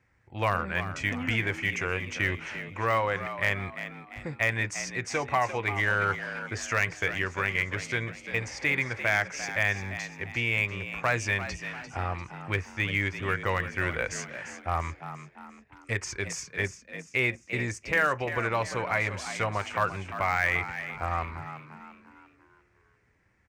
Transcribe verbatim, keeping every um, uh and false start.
learn and to be the future and to grow, and and and it's it's so powerful to hear the strength that you're bringing just in in stating the facts and being present um, with the youth who are going through this. Um, it's it's it's it it is terrible, but it also I am so much heartened by um,